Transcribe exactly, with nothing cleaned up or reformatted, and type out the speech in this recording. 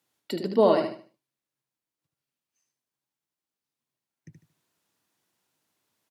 to the boy.